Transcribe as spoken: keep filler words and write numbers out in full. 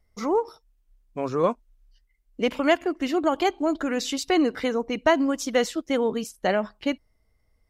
Bonjour. Bonjour. Les premières conclusions de l'enquête montrent que le suspect ne présentait pas de motivation terroriste. Alors, quelle